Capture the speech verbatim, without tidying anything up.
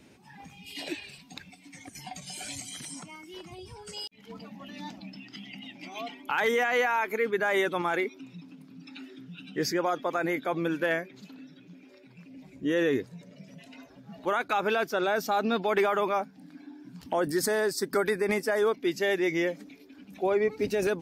आइए आइए, आखिरी विदाई है तुम्हारी, इसके बाद पता नहीं कब मिलते हैं। ये देखिए पूरा काफिला चल रहा है, साथ में बॉडीगार्डों का, और जिसे सिक्योरिटी देनी चाहिए वो पीछे है। देखिए कोई भी पीछे से